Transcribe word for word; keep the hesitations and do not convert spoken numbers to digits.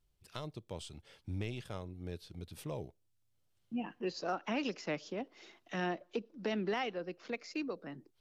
aan te passen, meegaan met, met de flow. Ja, dus uh, eigenlijk zeg je, uh, ik ben blij dat ik flexibel ben.